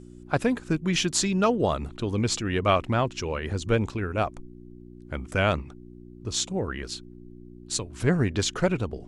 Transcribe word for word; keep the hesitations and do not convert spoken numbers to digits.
I think that we should see no one till the mystery about Mountjoy has been cleared up. And then, the story is so very discreditable.